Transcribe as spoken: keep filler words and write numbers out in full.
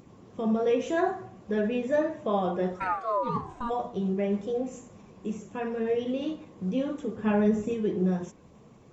For Malaysia, the reason for the fall in rankings is primarily due to currency weakness.